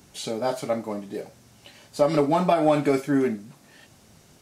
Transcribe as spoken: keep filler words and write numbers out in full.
So that's what I'm going to do. So I'm going to one by one go through and